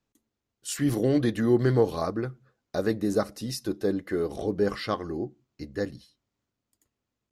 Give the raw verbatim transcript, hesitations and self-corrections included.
Suivront des duos mémorables avec des artistes tels que Robert Charlot et Dali.